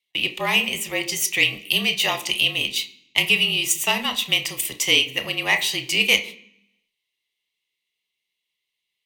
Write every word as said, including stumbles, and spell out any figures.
But your brain is registering image after image and giving you so much mental fatigue that when you actually do get